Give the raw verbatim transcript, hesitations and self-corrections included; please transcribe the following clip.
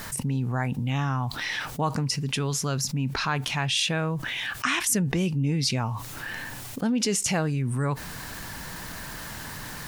with me right now. Welcome to the Jules Loves Me podcast show. I have some big news, y'all. Let me just tell you real